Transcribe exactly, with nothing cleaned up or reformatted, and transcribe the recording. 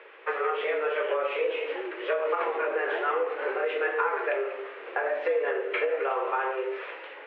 Mam przyjemność ogłosić, że uchwałą wewnętrzną dostaliśmy aktem elekcyjnym dyplom pani